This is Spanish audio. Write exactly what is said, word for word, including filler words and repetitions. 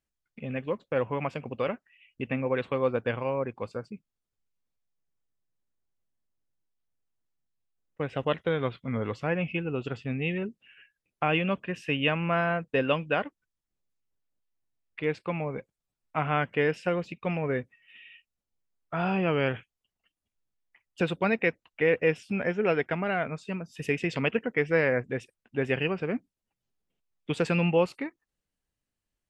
en Xbox, pero juego más en computadora y tengo varios juegos de terror y cosas así. Pues aparte de los, bueno, de los Silent Hill, de los Resident Evil, hay uno que se llama The Long Dark, que es como de, ajá, que es algo así como de, ay, a ver, se supone que, que es, una- es de la de cámara, no se llama, si se dice isométrica, que es de, des- desde arriba se ve. Tú estás en un bosque